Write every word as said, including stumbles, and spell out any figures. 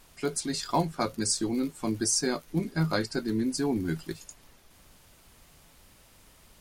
plötzlich Raumfahrtmissionen von bisher unerreichter Dimension möglich.